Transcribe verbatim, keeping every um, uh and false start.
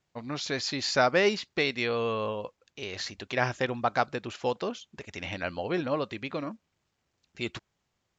No sé si sabéis, pero eh, si tú quieres hacer un backup de tus fotos, de que tienes en el móvil, ¿no? Lo típico, ¿no? Si tú